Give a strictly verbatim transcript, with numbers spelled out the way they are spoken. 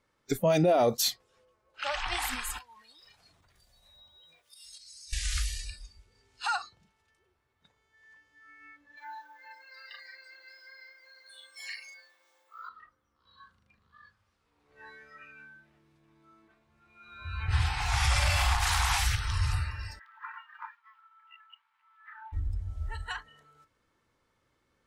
to find out. Got business for me? Huh.